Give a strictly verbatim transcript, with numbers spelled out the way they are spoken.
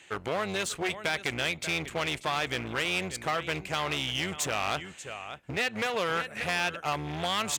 They were born this week back in nineteen twenty-five in Rains, Carbon County, Utah. Ned Miller had a monster